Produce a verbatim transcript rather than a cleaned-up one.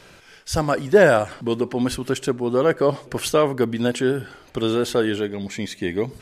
Sama idea, bo do pomysłu też jeszcze było daleko, powstała w gabinecie prezesa Jerzego Muszyńskiego.